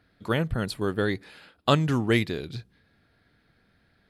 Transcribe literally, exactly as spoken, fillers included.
grandparents were very underrated